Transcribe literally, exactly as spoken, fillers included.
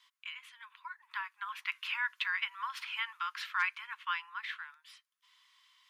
It is an important diagnostic character in most handbooks for identifying mushrooms.